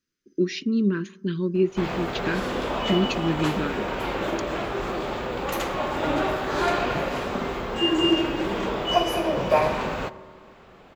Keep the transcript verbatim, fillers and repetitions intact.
Ušní mast na hovězích líčkách hníč ve vývaru.